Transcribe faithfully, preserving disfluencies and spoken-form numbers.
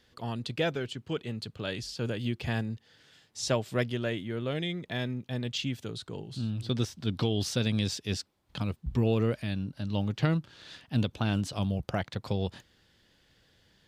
on together to put into place so that you can self-regulate your learning and, and achieve those goals. Mm, so the, the goal setting is, is kind of broader and, and longer term, and the plans are more practical.